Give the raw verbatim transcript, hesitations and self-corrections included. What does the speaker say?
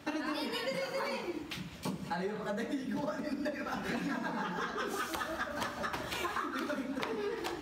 Ayaw pa kadali ko. Ano yung nagpapagod?